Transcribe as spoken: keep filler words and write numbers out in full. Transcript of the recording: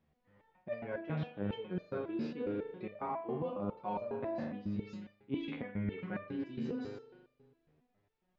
and your judgment in the service here, there are over a thousand pet species, each carrying different diseases.